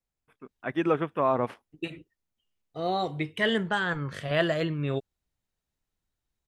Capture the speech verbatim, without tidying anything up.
اكيد لو شفته هعرفه. بي- اه بيتكلم بقى عن خيال علمي